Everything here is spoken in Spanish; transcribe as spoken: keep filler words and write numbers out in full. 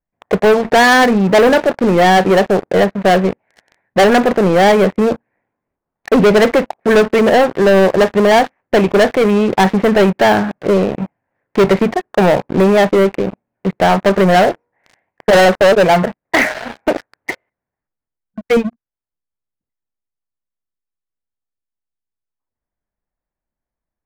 te puede gustar y dale una oportunidad, y era su, era su frase, dale una oportunidad y así. Y yo creo que los primeros, lo, las primeras películas que vi así sentadita, eh, quietecita, como niña así de que estaba por primera vez, fueron los Juegos del Hambre. Sí,